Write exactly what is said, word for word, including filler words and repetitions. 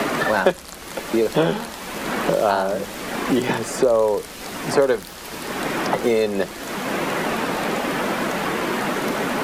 Wow, beautiful. Uh, yeah, so sort of in